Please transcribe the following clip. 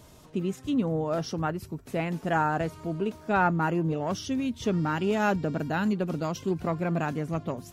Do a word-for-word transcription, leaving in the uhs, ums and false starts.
aktivistkinju Šumadijskog centra Respublika Mariju Milošević. Marija, dobar dan i dobrodošli u program Radija Zlatoust.